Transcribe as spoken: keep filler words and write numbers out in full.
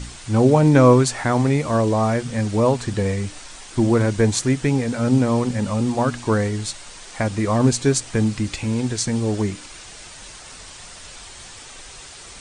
No one knows how many are alive and well today who would have been sleeping in unknown and unmarked graves had the armistice been detained a single week.